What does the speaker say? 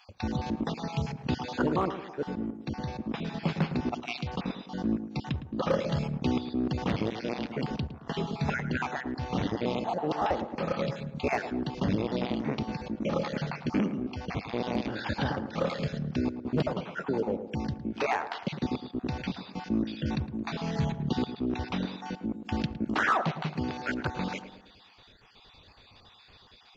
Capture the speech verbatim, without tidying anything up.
Come on. Yeah.